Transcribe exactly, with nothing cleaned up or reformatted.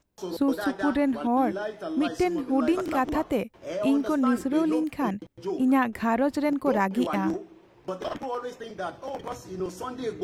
ᱥᱩᱨᱥᱩᱯᱩᱨ ᱨᱮᱱ ᱦᱚᱲ ᱢᱤᱫᱴᱮᱱ ᱦᱩᱰᱤᱧ ᱠᱟᱛᱷᱟᱛᱮ ᱤᱧ ᱠᱚ ᱱᱤᱥᱲᱟᱹᱣ ᱞᱤᱧ ᱠᱷᱟᱱ ᱤᱧᱟᱹᱜ ᱜᱷᱟᱨᱚᱸᱡᱽ ᱨᱮᱱ ᱠᱚ ᱨᱟᱹᱜᱤᱜᱼᱟ ᱾